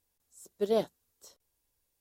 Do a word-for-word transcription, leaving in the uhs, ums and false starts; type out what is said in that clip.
sprätt